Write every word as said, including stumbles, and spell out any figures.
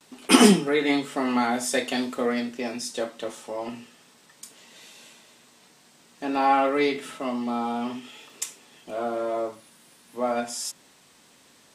Reading from uh, Second Corinthians chapter four, and I'll read from uh, uh, verse